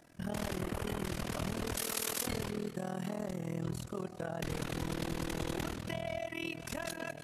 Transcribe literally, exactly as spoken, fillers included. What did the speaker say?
है उसको टाले तेरी झलक